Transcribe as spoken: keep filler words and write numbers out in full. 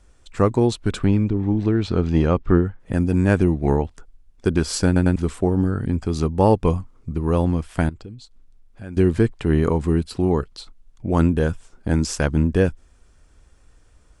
Struggles between the rulers of the upper and the netherworld, the descendant of the former into Xibalba, the realm of phantoms, and their victory over its lords, one death and seven death.